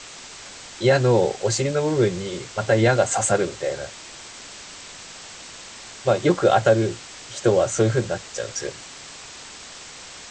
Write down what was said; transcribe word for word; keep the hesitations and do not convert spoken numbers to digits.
矢のお尻の部分にまた矢が刺さるみたいな。まあよく当たる人はそういう風になっちゃうんですよ。